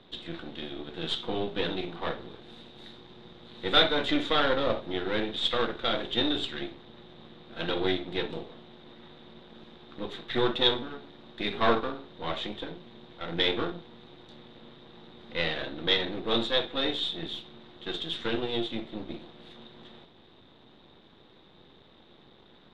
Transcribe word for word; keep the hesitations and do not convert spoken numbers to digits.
you can do with this cold bending hardwood. If I got you fired up and you're ready to start a cottage industry, I know where you can get more. Look for Pure Timber, Gig Harbor, Washington, our neighbor. And the man who runs that place is just as friendly as you can be.